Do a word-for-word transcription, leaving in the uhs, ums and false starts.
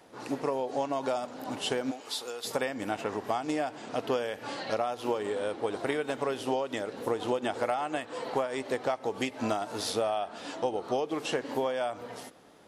upravo onoga čemu stremi naša županija, a to je razvoj poljoprivredne proizvodnje, proizvodnja hrane koja je itekako bitna za ovo područje, koja